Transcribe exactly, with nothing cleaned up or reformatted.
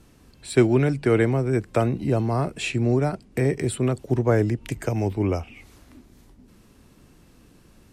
Según el teorema de Taniyama-Shimura, E es una curva elíptica modular.